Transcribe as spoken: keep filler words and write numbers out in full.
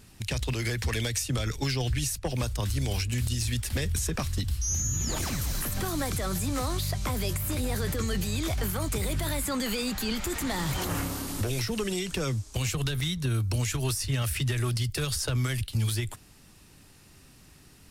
quatre degrés pour les maximales. Aujourd'hui, Sport Matin dimanche du dix-huit mai, c'est parti. Sport Matin dimanche avec Sirière Automobile, vente et réparation de véhicules toutes marques. Bonjour Dominique. Bonjour David, bonjour aussi un fidèle auditeur Samuel qui nous écoute.